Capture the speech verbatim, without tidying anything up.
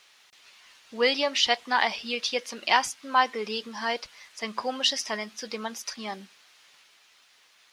William Shatner erhielt hier zum ersten Mal Gelegenheit, sein komisches Talent zu demonstrieren.